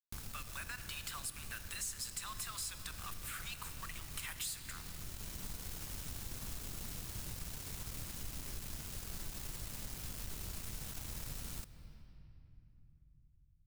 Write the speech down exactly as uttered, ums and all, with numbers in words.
But WebMD tells me that this is a telltale symptom of precordial catch syndrome.